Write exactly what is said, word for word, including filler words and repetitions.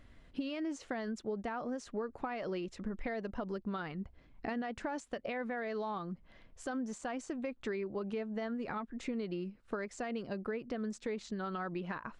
He and his friends will doubtless work quietly to prepare the public mind, and I trust that ere very long, some decisive victory will give them the opportunity for exciting a great demonstration on our behalf.